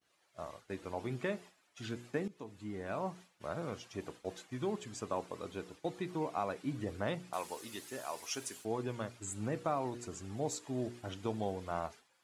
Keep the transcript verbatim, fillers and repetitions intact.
tejto novinke. Čiže tento diel, či je to podtitul, či by sa dalo povedať, že je to podtitul, ale ideme, alebo idete, alebo všetci pôjdeme z Nepálu cez Moskvu až domov na